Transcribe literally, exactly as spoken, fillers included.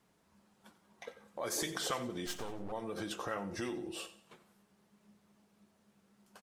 I think somebody stole one of his crown jewels.